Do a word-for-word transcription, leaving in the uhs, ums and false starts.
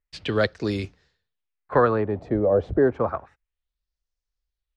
directly correlated to our spiritual health.